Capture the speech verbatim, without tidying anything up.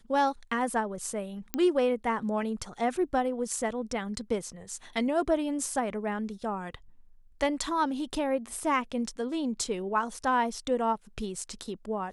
Well, as I was saying, we waited that morning till everybody was settled down to business, and nobody in sight around the yard. Then Tom he carried the sack into the lean-to, whilst I stood off a piece to keep watch.